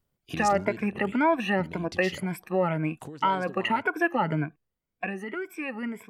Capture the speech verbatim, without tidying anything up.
Та такий трибунал вже автоматично створений, але початок закладено. Резолюції винесли